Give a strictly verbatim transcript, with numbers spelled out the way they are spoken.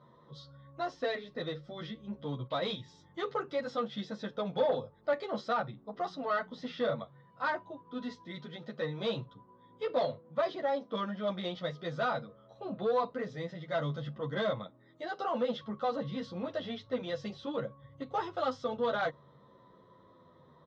na série de T V Fuji em todo o país. E o porquê dessa notícia ser tão boa? Para quem não sabe, o próximo arco se chama Arco do Distrito de Entretenimento. E bom, vai girar em torno de um ambiente mais pesado, com boa presença de garotas de programa. E naturalmente, por causa disso, muita gente temia a censura. E com a revelação do horário